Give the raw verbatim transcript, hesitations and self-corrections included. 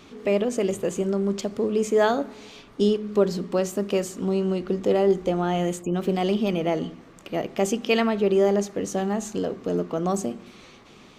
pero se le está haciendo mucha publicidad y por supuesto que es muy muy cultural el tema de Destino Final en general. Casi que la mayoría de las personas lo, pues lo conoce.